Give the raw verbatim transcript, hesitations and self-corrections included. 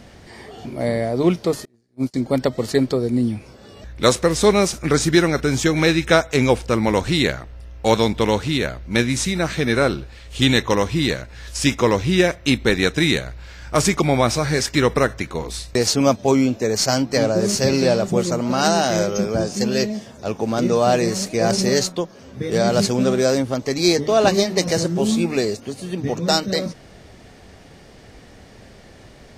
eh, adultos y un cincuenta por ciento de niños. Las personas recibieron atención médica en oftalmología, odontología, medicina general, ginecología, psicología y pediatría, así como masajes quiroprácticos. Es un apoyo interesante, agradecerle a la Fuerza Armada, agradecerle al Comando Ares que hace esto, a la Segunda Brigada de Infantería y a toda la gente que hace posible esto. Esto es importante.